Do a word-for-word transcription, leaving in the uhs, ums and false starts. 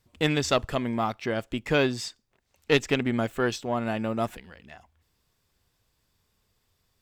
in this upcoming mock draft because it's going to be my first one and I know nothing right now.